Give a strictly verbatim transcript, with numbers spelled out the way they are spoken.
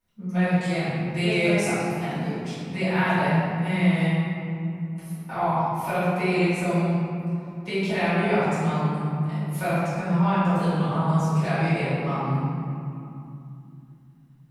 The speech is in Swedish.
Verkligen. Det är Det sant än dyrt. det är det. Eh, f ja, för att det är liksom det kräver ju att man eh, för att kunna ha empati med någon annan så kräver ju det att man